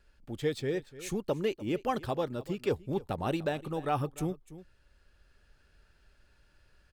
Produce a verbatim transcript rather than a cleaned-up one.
પૂછે છે, શું તમને એ પણ ખબર નથી કે હું તમારી બેંકનો ગ્રાહક છું?